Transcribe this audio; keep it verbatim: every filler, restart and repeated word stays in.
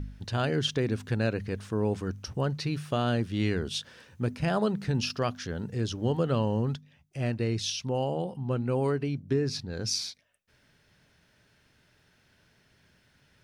entire state of Connecticut for over twenty-five years. McAllen Construction is woman-owned and a small minority business.